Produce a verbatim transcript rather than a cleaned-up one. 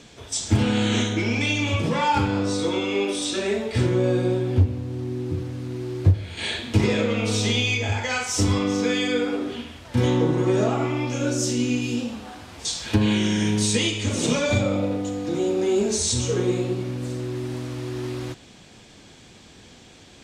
Min prat som osäker. Guarantee I got something under sea. Take a float, gleaming stream.